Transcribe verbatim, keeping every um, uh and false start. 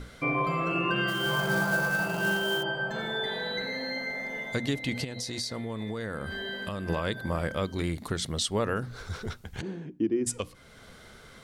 A gift you can't see someone wear, unlike my ugly Christmas sweater. It is a